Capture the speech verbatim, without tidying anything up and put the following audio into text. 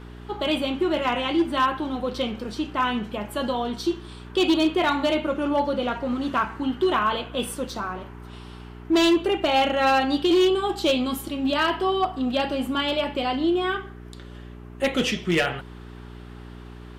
Per esempio verrà realizzato un nuovo centro città in Piazza Dolci che diventerà un vero e proprio luogo della comunità culturale e sociale. Mentre per Nichelino c'è il nostro inviato, inviato Ismaele, a te la linea. Eccoci qui, Anna.